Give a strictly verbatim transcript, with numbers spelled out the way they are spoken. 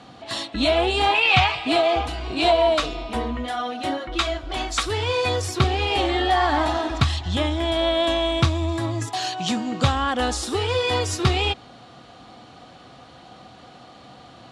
Yeah, yeah, yeah, yeah, yeah. You know you give me sweet, sweet love. Yes, you got a sweet, sweet